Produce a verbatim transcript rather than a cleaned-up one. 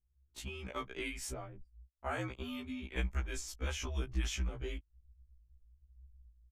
Teen of A-Side. I'm Andy, and for this special edition of A